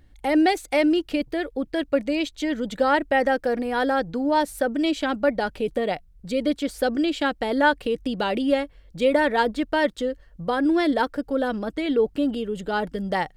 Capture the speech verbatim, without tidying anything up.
M S M ई खेतर उत्तर प्रदेश च रुजगार पैदा करने आह्‌ला दूआ सभनें शा बड्डा खेतर ऐ, जेह्‌दे च सभनें शा पैह्‌ला खेतीबाड़ी ऐ, जेह्‌ड़ा राज्य भर च बानुए लक्ख कोला मते लोकें गी रुजगार दिंदा ऐ।